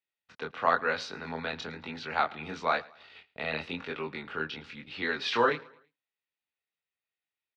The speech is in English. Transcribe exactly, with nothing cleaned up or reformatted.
the progress and the momentum and things that are happening in his life. And I think that it'll be encouraging for you to hear the story.